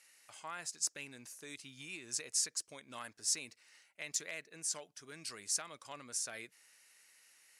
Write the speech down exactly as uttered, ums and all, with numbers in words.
the highest it's been in thirty years at six point nine percent. And to add insult to injury, some economists say